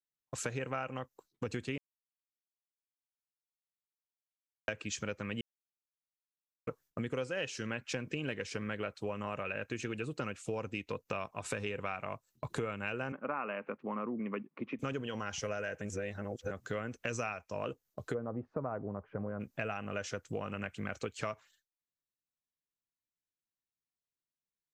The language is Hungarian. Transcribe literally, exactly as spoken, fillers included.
a Fehérvárnak, vagy hogyha én lelkiismeretem egy amikor az első meccsen ténylegesen meg lett volna arra a lehetőség, hogy azután, hogy fordította a Fehérvár a, a Köln ellen, rá lehetett volna rúgni, vagy kicsit nagyobb nyomás alá lehetett zejhánolni a Kölnt, ezáltal a Köln a visszavágónak sem olyan elánnal esett volna neki, mert hogyha